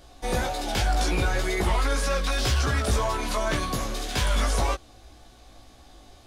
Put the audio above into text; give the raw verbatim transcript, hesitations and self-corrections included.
Tonight we gonna set the streets on fire.